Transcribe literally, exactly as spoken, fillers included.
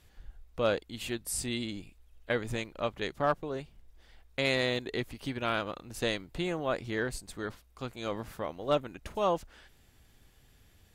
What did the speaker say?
but you should see everything update properly. And if you keep an eye on the same P M light here, since we're clicking over from eleven to twelve,